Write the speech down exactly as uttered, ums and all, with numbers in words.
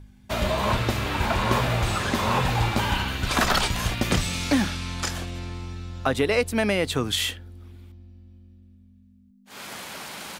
Acele etmemeye çalış.